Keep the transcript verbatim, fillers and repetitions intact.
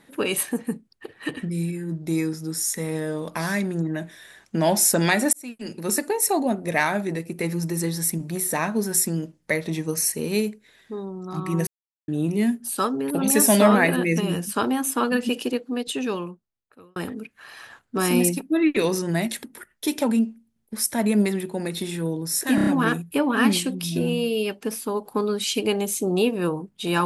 Pois. Meu Deus do céu. Ai, menina. Nossa, mas assim, você conheceu alguma grávida que teve uns desejos assim bizarros assim perto de você? Alguém da Não, sua família? só mesmo Ou a minha vocês são normais sogra, é, mesmo? só a minha sogra que queria comer tijolo, que eu lembro. Nossa, mas que Mas curioso, né? Tipo, por que que alguém gostaria mesmo de comer tijolo, eu, a- sabe? eu acho Menina. que a pessoa, quando chega nesse nível de